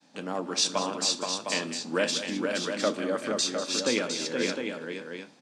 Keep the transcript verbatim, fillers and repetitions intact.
and our response and rescue and recovery efforts stay out of the area.